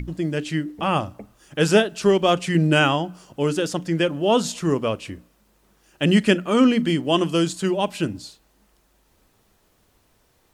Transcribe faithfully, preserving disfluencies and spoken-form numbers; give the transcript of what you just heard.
something that you are. Is that true about you now, or is that something that was true about you? And you can only be one of those two options.